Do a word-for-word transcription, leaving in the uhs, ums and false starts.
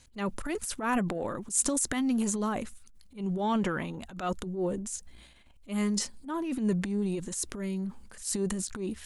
Now, Prince Ratibor was still spending his life in wandering about the woods, and not even the beauty of the spring could soothe his grief.